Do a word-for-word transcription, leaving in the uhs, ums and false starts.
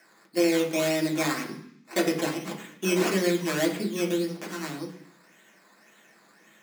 There, there, madame, said the guide, entering her as he entered the pile.